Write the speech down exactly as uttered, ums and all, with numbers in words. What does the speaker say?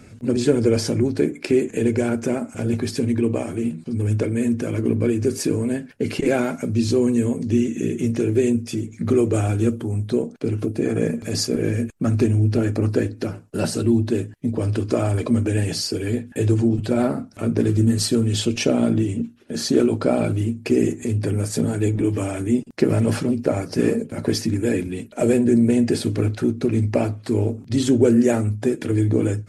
una visione della salute che è legata alle questioni globali, fondamentalmente alla globalizzazione, e che ha bisogno di eh, interventi globali appunto per poter essere mantenuta e protetta. La salute in quanto tale, come benessere, è dovuta a delle dimensioni sociali sia locali che internazionali e globali che vanno affrontate a questi livelli, avendo in mente soprattutto l'impatto disuguagliante, tra virgolette,